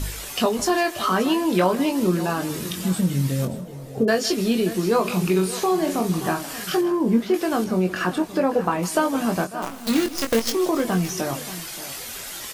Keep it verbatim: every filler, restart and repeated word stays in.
경찰의 과잉 연행 논란. 무슨 일인데요? 지난 십이일이고요. 경기도 수원에서입니다. 한 육십 대 남성이 가족들하고 말싸움을 하다가 이웃집에 신고를 당했어요.